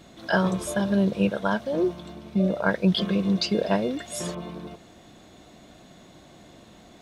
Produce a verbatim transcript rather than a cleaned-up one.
L seven and eight eleven, who are incubating two eggs.